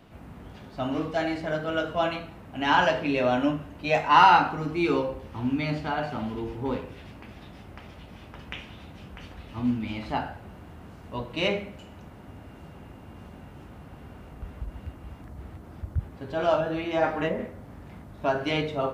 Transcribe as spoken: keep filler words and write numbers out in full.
સમરૂપતાની શરતો લખવાની અને આ લખી લેવાનું કે આ આકૃતિઓ હંમેશા સમરૂપ હોય, હંમેશા. ઓકે, તો ચલો હવે જોઈએ આપણે સ્વાધ્યાય છ